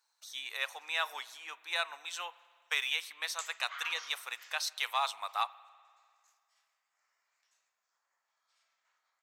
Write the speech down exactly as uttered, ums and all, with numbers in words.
Έχω μια αγωγή η οποία νομίζω περιέχει μέσα δεκατρία διαφορετικά σκευάσματα.